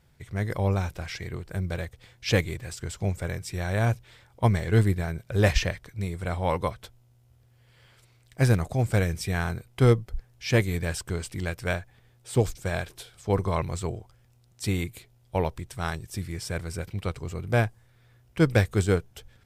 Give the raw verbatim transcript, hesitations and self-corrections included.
meg a látássérült emberek segédeszköz konferenciáját, amely röviden LESEK névre hallgat. Ezen a konferencián több segédeszközt, illetve szoftvert forgalmazó cég, alapítvány, civil szervezet mutatkozott be, többek között